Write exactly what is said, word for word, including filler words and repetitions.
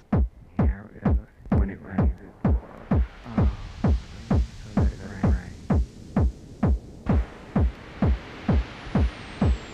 Yeah, when it rains, it pours. Oh, so let it rain.